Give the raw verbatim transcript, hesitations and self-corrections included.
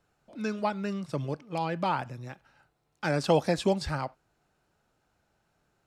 หนึ่งวันหนึ่งสมมติร้อยบาทอย่างเงี้ยอาจจะโชว์แค่ช่วงเช้า